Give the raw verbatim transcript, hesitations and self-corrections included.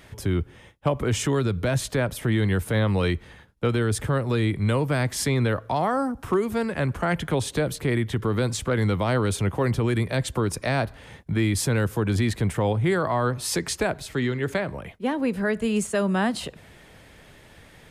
to help assure the best steps for you and your family. Though there is currently no vaccine, there are proven and practical steps, Katie, to prevent spreading the virus. And according to leading experts at the Center for Disease Control, here are six steps for you and your family. Yeah, we've heard these so much.